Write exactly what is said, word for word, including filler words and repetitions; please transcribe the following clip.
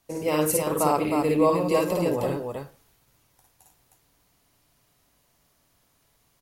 sembianze probabili dell'uomo di Altamura.